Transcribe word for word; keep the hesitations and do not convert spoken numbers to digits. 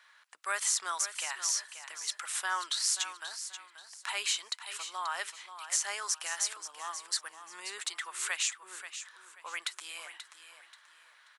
The breath smells of gas. There is profound stupor. The patient, if alive, exhales gas from the lungs when moved into a fresh room or into the air.